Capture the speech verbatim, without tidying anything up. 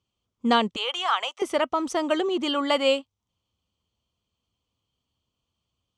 நான் தேடிய அனைத்து சிறப்பம்சங்களும் இதில் உள்ளதே